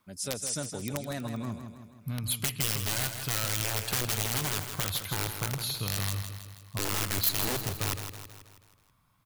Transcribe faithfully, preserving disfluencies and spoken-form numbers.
It's that simple. You don't land on the moon. And speaking of that, uh, you attended another press conference, uh, obviously local, but